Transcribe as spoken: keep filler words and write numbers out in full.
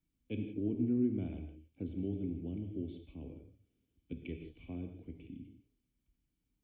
An ordinary man has more than one horsepower, but gets tired quickly.